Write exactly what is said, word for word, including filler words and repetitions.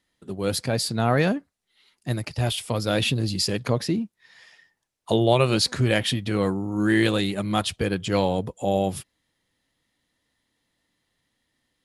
the worst case scenario and the catastrophization, as you said, Coxie, a lot of us could actually do a really, a much better job of